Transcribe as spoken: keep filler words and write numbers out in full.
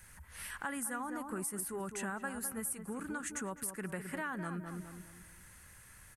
Ali za one koji se suočavaju s nesigurnošću opskrbe hranom,